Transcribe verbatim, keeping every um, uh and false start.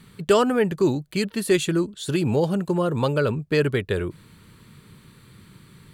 ఈ టోర్నమెంట్కు కీర్తిశేషులు శ్రీ మోహన్ కుమార్ మంగళం పేరు పెట్టారు.